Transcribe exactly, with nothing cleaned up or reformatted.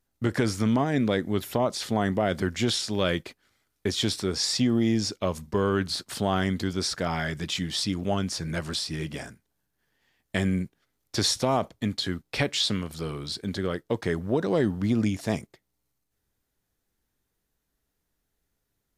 Because the mind, like with thoughts flying by, they're just like, it's just a series of birds flying through the sky that you see once and never see again. And to stop and to catch some of those and to go like, okay, what do I really think?